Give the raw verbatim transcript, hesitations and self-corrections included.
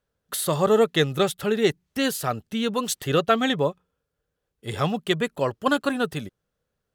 ସହରର କେନ୍ଦ୍ରସ୍ଥଳୀରେ ଏତେ ଶାନ୍ତି ଏବଂ ସ୍ଥିରତା ମିଳିବ, ଏହା ମୁଁ କେବେ କଳ୍ପନା କରି ନଥିଲି।